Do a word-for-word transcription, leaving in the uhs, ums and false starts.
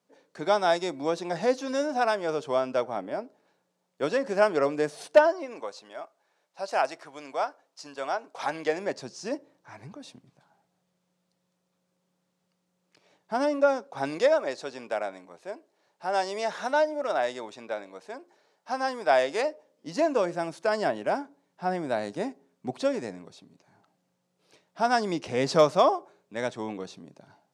그가 나에게 무엇인가 해주는 사람이어서 좋아한다고 하면 여전히 그 사람 여러분들의 수단인 것이며 사실 아직 그분과 진정한 관계는 맺혀지지 않은 것입니다. 하나님과 관계가 맺혀진다는 것은 하나님이 하나님으로 나에게 오신다는 것은 하나님이 나에게 이젠 더 이상 수단이 아니라 하나님이 나에게 목적이 되는 것입니다. 하나님이 계셔서 내가 좋은 것입니다.